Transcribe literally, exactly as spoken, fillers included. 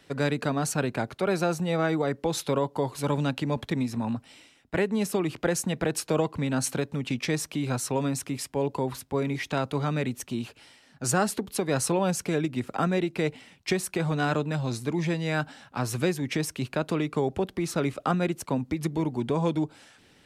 Garrigua Masaryka, ktoré zaznievajú aj po sto rokoch s rovnakým optimizmom. Predniesol ich presne pred sto rokmi na stretnutí českých a slovenských spolkov v Spojených štátoch amerických. Zástupcovia Slovenskej ligy v Amerike, Českého národného združenia a Zväzu českých katolíkov podpísali v americkom Pittsburghu dohodu,